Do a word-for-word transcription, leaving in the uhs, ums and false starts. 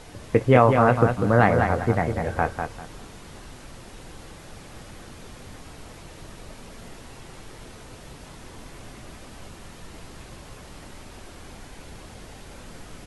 ไปเที่ยวครั้งล่าสุดเมื่อไหร่ครับที่ไหนนะครับ